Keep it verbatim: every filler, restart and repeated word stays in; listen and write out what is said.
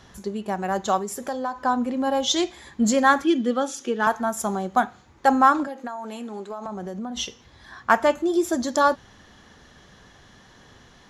CCTV camera ચોવીસ કલાક કામગીરીમાં રહેશે, જેનાથી દિવસ કે રાતના સમયે પણ તમામ ઘટનાઓને નોંધવામાં મદદ મળશે. આ તકનીકી સજ્જતા